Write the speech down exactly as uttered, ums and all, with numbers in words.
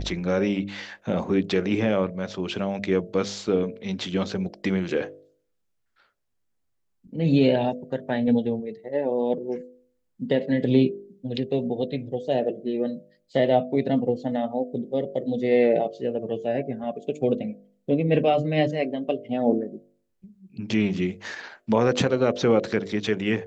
चिंगारी अ, हुई जली है, और मैं सोच रहा हूँ कि अब बस अ, इन चीज़ों से मुक्ति मिल जाए। नहीं, ये आप कर पाएंगे मुझे उम्मीद है। और डेफिनेटली मुझे तो बहुत ही भरोसा है, बल्कि इवन शायद आपको इतना भरोसा ना हो खुद पर पर मुझे आपसे ज़्यादा भरोसा है कि हाँ, आप इसको छोड़ देंगे, क्योंकि मेरे पास में ऐसे एग्जांपल हैं ऑलरेडी। जी जी। बहुत अच्छा लगा आपसे बात करके। चलिए।